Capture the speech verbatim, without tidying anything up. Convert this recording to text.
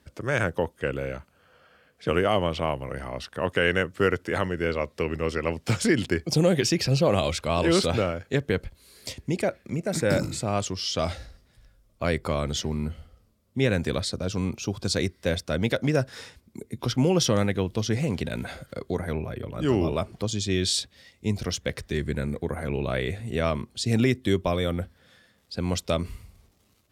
että mehän kokeilee ja se oli aivan saamari hauska. Okei, ne pyöritti ihan miten sattuu minua siellä, mutta silti. Se on oikein, siksihän se on hauska alussa. Just näin. Jep, jep. Mikä, mitä se saa sussa aikaan sun mielentilassa tai sun suhteessa ittees tai mikä, mitä, koska mulle se on ainakin ollut tosi henkinen urheilulaji jollain Juu. tavalla. Tosi siis introspektiivinen urheilulaji ja siihen liittyy paljon semmoista